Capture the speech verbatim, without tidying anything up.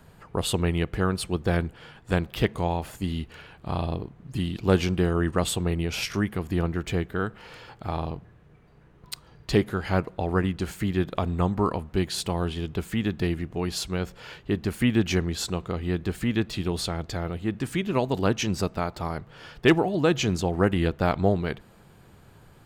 WrestleMania appearance would then then kick off the uh, the legendary WrestleMania streak of The Undertaker. Uh, Taker had already defeated a number of big stars. He had defeated Davey Boy Smith. He had defeated Jimmy Snuka. He had defeated Tito Santana. He had defeated all the legends at that time. They were all legends already at that moment.